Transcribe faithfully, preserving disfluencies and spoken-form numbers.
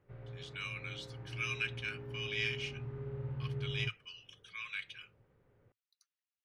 It is known as the Kronecker foliation after Leopold Kronecker.